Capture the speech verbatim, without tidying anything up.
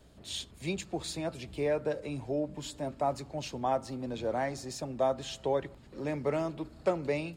vinte por cento de queda em roubos tentados e consumados em Minas Gerais. Esse é um dado histórico. Lembrando também